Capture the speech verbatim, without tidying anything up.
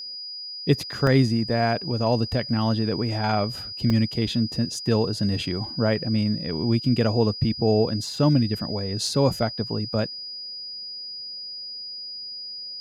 It's crazy that with all the technology that we have, communication t- still is an issue, right? I mean, it, we can get a hold of people in so many different ways, so effectively, but